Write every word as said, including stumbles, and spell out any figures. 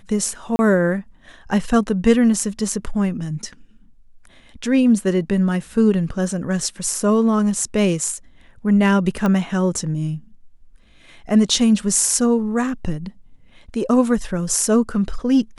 this horror, I felt the bitterness of disappointment. Dreams that had been my food and pleasant rest for so long a space were now become a hell to me. And the change was so rapid, the overthrow so complete,